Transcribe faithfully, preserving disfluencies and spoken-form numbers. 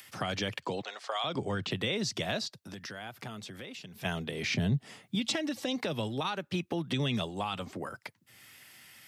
Project Golden Frog, or today's guest, the Giraffe Conservation Foundation, you tend to think of a lot of people doing a lot of work.